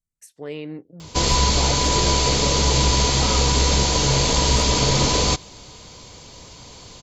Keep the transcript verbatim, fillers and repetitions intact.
explain